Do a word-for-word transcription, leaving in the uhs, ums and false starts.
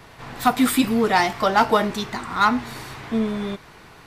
fa più figura, ecco, la quantità. Mm.